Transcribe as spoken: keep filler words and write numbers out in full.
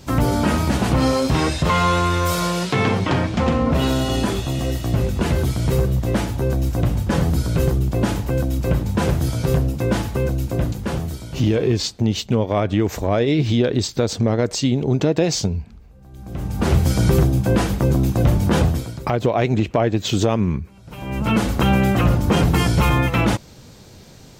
Hier ist nicht nur Radio Frei, hier ist das Magazin Unterdessen. Also eigentlich beide zusammen.